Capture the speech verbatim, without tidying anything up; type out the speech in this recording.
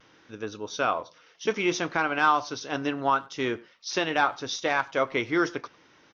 the visible cells. So if you do some kind of analysis and then want to send it out to staff to, okay, here's the